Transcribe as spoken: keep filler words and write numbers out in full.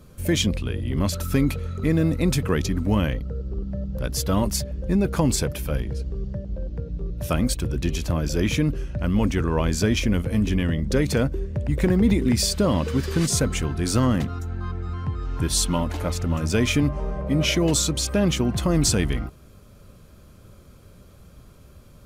Efficiently, you must think in an integrated way. That starts in the concept phase. Thanks to the digitization and modularization of engineering data, you can immediately start with conceptual design. This smart customization ensures substantial time saving.